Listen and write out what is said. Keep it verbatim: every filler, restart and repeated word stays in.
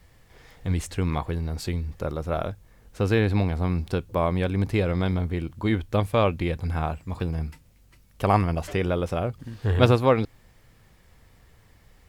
en viss trummaskin, en synt eller sådär. Så, så är det så många som typ bara, men jag limiterar mig men vill gå utanför det den här maskinen kan användas till eller sådär. Mm. Men så var det